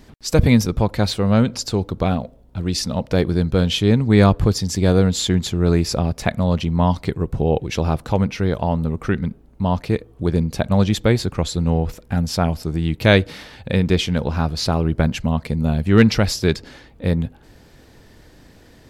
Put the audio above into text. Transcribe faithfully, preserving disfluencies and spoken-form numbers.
Stepping into the podcast for a moment to talk about a recent update within Burns Sheehan, we are putting together and soon to release our technology market report, which will have commentary on the recruitment market within technology space across the north and south of the U K. In addition, it will have a salary benchmark in there. If you're interested in